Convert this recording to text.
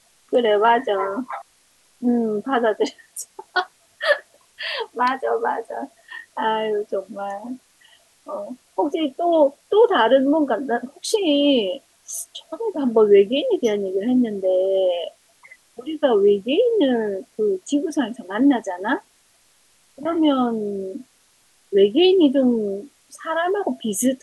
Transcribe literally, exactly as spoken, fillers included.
그래, 맞아. 음, 받아들여줘. 맞아, 맞아. 아유, 정말. 어, 혹시 또, 또 다른 뭔가, 혹시, 처음에도 한번 외계인에 대한 얘기를 했는데, 우리가 외계인을 그 지구상에서 만나잖아? 그러면 외계인이 좀 사람하고 비슷,